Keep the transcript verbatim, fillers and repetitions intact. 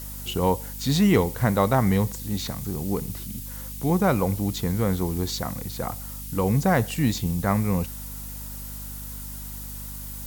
时候，其实也有看到，但没有仔细想这个问题。不过在龙读前传的时候，我就想了一下，龙在剧情当中的